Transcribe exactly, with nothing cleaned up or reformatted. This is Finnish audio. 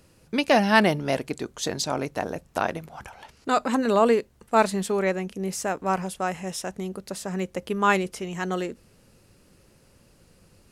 Mikä hänen merkityksensä oli tälle taidemuodolle? No hänellä oli varsin suuri jotenkin niissä varhaisvaiheissa, että niin kuin tuossa hän itsekin mainitsi, niin hän oli